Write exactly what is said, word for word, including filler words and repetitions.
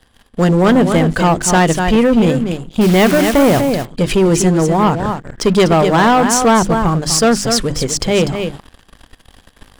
When one of them caught sight of Peter Mink, he never failed, if he was in the water, to give a loud slap upon the surface with his tail.